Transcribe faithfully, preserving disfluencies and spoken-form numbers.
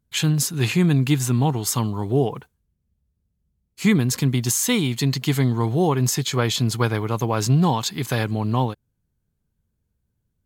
actions, the human gives the model some reward. Humans can be deceived into giving reward in situations where they would otherwise not if they had more knowledge.